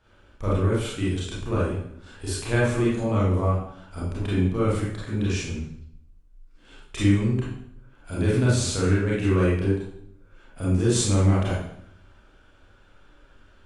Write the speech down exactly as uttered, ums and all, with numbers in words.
Paderewski is to play, is carefully gone over and put in perfect condition, tuned and if necessary regulated, and this no matter